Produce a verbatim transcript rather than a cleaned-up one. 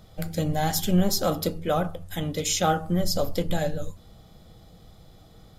like the nastiness of the plot and the sharpness of the dialogue.